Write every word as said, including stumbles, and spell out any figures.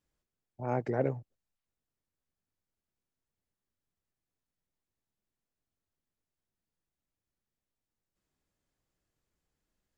Ah, claro.